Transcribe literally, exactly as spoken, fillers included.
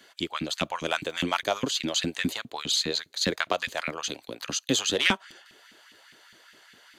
y cuando está por delante en el marcador, si no sentencia, pues es ser capaz de cerrar los encuentros. Eso sería